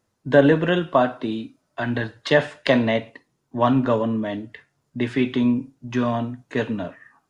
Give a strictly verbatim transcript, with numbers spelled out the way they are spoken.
The Liberal Party under Jeff Kennett won government, defeating John Kirner.